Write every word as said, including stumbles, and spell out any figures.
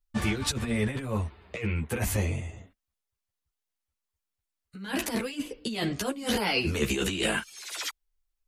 dieciocho de enero en trece. Marta Ruiz y Antonio Ray. Mediodía.